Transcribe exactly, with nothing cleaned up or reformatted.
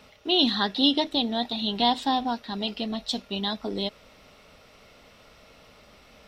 މިއީ ހަގީގަތެއް ނުވަތަ ހިނގައިފައިވާ ކަމެއްގެ މައްޗަށް ބިނާކޮށްލިއެވުމުން